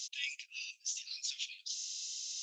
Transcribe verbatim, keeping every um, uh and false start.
think um, is the answer for your